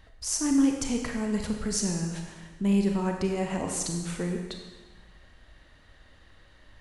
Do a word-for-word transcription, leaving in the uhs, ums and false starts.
Perhaps I might take her a little preserve made of our dear Helston fruit.